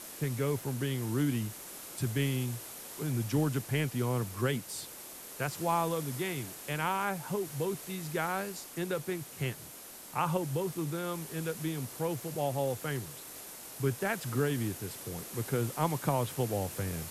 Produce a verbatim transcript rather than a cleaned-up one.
can go from being Rudy to being in the Georgia pantheon of greats. That's why I love the game. And I hope both these guys end up in Canton. I hope both of them end up being Pro Football Hall of Famers. But that's gravy at this point because I'm a college football fan.